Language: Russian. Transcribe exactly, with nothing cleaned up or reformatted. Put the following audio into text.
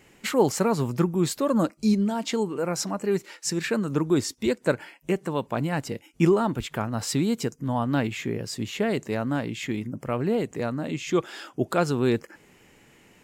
шел сразу в другую сторону и начал рассматривать совершенно другой спектр этого понятия. И лампочка, она светит, но она еще и освещает, и она еще и направляет, и она еще указывает